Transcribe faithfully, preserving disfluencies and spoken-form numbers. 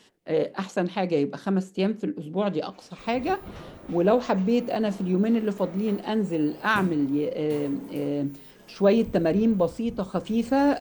آه، احسن حاجة يبقى خمس ايام في الاسبوع، دي اقصى حاجة. ولو حبيت انا في اليومين اللي فاضلين انزل اعمل ي- آه، آه، شوية تمارين بسيطة خفيفة